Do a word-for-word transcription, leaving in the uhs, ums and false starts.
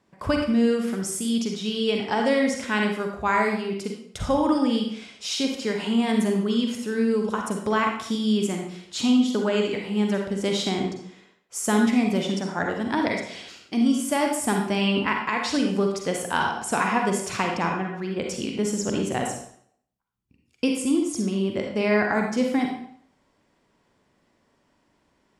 quick move from C to G, and others kind of require you to totally shift your hands and weave through lots of black keys and change the way that your hands are positioned. Some transitions are harder than others. And he said something, I actually looked this up, so I have this typed out. I'm going to read it to you. This is what he says. It seems to me that there are different